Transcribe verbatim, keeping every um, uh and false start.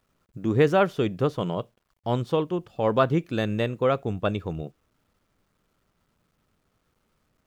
দুহেজাৰ চৈধ্য চনত অঞ্চলটোত সৰ্বাধিক লেনদেন কৰা কোম্পানীসমূহ